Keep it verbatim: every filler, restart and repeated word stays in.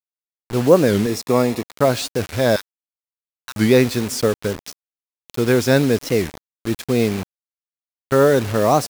the woman is going to crush the head of the ancient serpent. So there's enmity between her and her offspring.